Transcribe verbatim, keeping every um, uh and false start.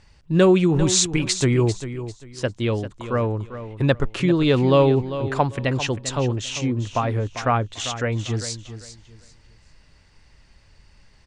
"Know you who speaks to you," said the old crone, in the peculiar low and confidential tone assumed by her tribe to strangers.